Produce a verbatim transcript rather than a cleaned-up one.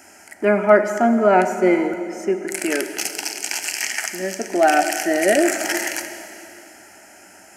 They're heart sunglasses. Super cute. There's the glasses.